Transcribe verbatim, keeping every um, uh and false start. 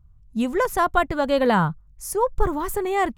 இவ்ளோ சாப்பாட்டு வகைகளா? சூப்பர் வாசனையா இருக்கே!